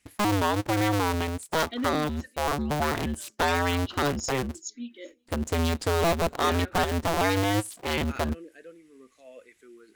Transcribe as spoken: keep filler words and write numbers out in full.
from Montana Moments dot com for more inspiring content. Speak it. Continue to live with omnipresent awareness and... I don't, I don't even recall if it was...